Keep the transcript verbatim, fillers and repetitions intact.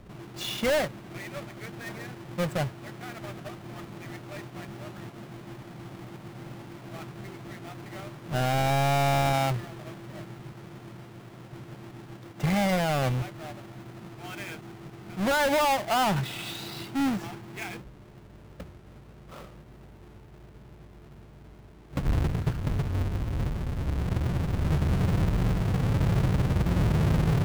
Shit! Well, you know the good thing is? What's that? They're kind of on the hook once they replaced my cover. About two or three months ago. Uh... Damn! My problem. One is... Well, well, oh, shit. Uh, yeah, it's...